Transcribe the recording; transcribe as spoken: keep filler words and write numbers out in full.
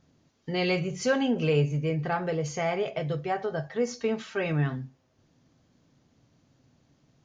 Nelle edizioni inglesi di entrambe le serie è doppiato da Crispin Freeman.